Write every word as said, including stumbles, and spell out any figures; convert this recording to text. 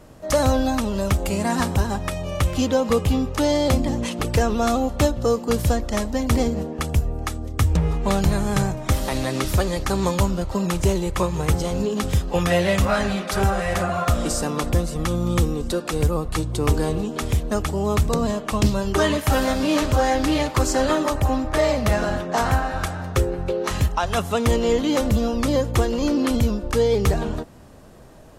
Taona unamkera kidogo kimpenda, ni kama upepo kuifuata bendera. Ona ananifanya kama ngombe kumijali kwa majani, umbelengwa nitoe roho. Isa mapenzi mimi nitoke roho kitu gani, na kuwa boya kwa mando. Walifanya mie boya mie kosa langu kumpenda. ah. Anafanya nilie niumie kwa nini nimpenda.